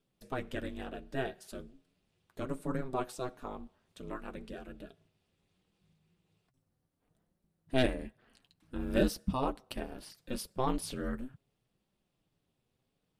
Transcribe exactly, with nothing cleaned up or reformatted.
by getting out of debt. So go to forty-one bucks dot com to learn how to get out of debt. Hey, this podcast is sponsored